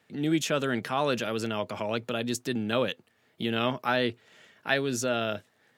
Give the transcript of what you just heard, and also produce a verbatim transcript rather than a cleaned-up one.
knew each other in college. I was an alcoholic, but I just didn't know it. You know, I, I was, uh,